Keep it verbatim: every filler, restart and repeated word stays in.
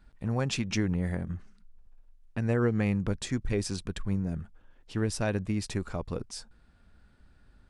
And when she drew near him, and there remained but two paces between them, he recited these two couplets.